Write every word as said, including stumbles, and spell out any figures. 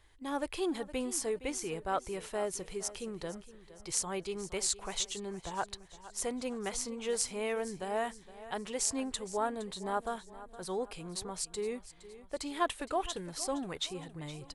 Now the king had been so busy about the affairs of his kingdom, deciding this question and that, sending messengers here and there, and listening to one and another, as all kings must do, that he had forgotten the song which he had made.